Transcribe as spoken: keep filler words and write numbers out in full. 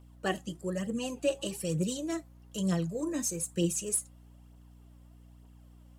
particularmente efedrina en algunas especies.